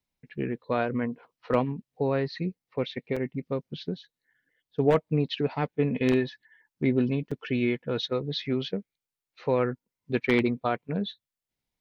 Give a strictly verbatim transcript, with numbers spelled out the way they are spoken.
requirement from O I C for security purposes. So what needs to happen is we will need to create a service user for the trading partners,